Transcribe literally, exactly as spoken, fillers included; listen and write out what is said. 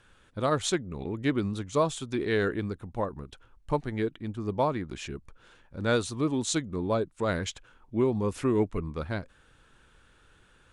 At our signal, Gibbons exhausted the air in the compartment, pumping it into the body of the ship, and as the little signal light flashed, Wilma threw open the hatch.